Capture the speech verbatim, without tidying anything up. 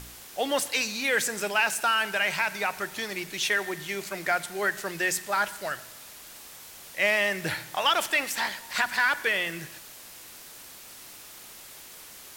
Almost a year since the last time that I had the opportunity to share with you from God's Word from this platform. And a lot of things ha- have happened